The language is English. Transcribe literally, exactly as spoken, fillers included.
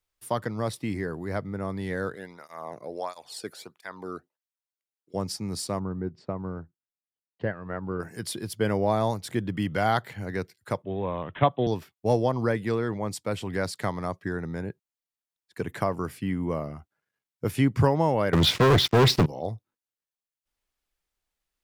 fucking rusty here. We haven't been on the air in uh, a while. sixth of September, once in the summer, midsummer. Can't remember. It's it's been a while. It's good to be back. I got a couple, uh, a couple of well, one regular and one special guest coming up here in a minute. It's going to cover a few uh, a few promo items first. First of all,